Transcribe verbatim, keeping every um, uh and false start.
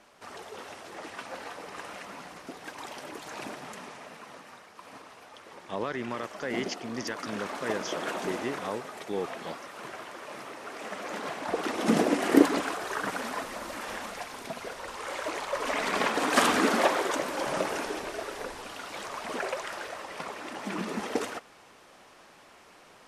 Алар имаратка эч кимди жакындатпай атышат, деди ал Клоопко.